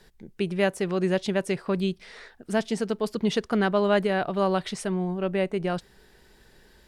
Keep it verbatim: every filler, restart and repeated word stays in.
piť viacej vody, začne viacej chodiť, začne sa to postupne všetko nabalovať a oveľa ľahšie sa mu robia aj tie ďalšie.